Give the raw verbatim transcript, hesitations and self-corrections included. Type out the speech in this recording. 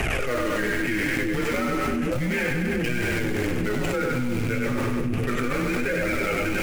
Me gusta personalmente